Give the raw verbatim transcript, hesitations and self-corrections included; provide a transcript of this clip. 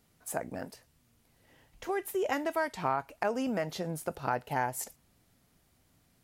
segment. Towards the end of our talk, Ellie mentions the podcast